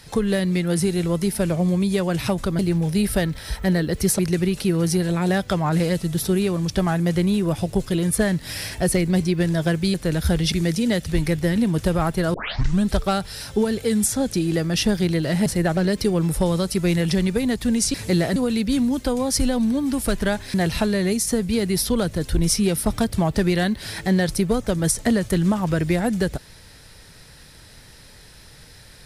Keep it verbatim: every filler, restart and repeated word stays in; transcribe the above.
كل من وزير الوظيفة العمومية والحوكمة مضيفا أن الاتصال الأمريكي ووزير العلاقة مع الهيئات الدستورية والمجتمع المدني وحقوق الإنسان السيد مهدي بن غربية الخارجي بمدينة بن جدان لمتابعة المنطقة والإنصات إلى مشاغل الأهالي سيد عبالات والمفاوضات بين الجانبين التونسي إلا أن والليبي متواصلة منذ فترة أن الحل ليس بيد السلطة التونسية فقط معتبرا أن ارتباط مسألة المعبر بعدة